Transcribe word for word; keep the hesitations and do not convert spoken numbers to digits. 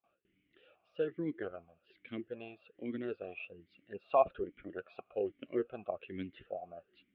Several governments, companies, organizations, and software products support the Open Document format.